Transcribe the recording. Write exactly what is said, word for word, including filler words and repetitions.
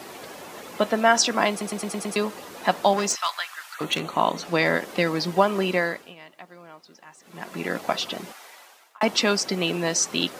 But the masterminds have always felt like group coaching calls where there was one leader and everyone else was asking that leader a question. I chose to name this the